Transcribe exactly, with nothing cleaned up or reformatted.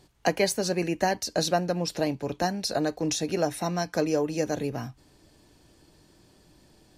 Aquestes habilitats es van demostrar importants en aconseguir la fama que li hauria d'arribar.